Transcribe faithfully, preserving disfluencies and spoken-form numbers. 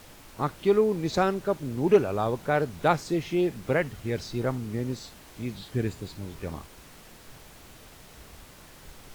اکھ کِلوٗ نِسان کپ نوٗڈل علاوٕ کَر دَہ سیشے بِرؠڈ ہیر سیرم میٲنِس چیٖزٕ فہرستس منٛز جمع۔